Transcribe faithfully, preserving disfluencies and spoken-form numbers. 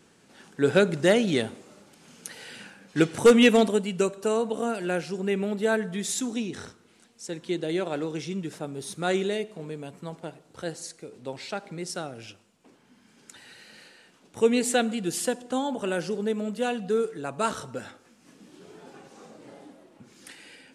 Le Hug Day, le premier vendredi d'octobre, la journée mondiale du sourire, celle qui est d'ailleurs à l'origine du fameux smiley qu'on met maintenant presque dans chaque message. Premier samedi de septembre, la journée mondiale de la barbe.